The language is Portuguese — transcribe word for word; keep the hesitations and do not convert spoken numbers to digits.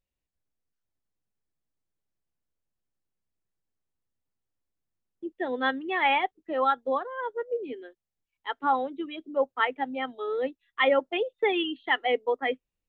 Então, na minha época, eu adorava, menina. É pra onde eu ia com meu pai, com a minha mãe. Aí eu pensei em cham- eh, botar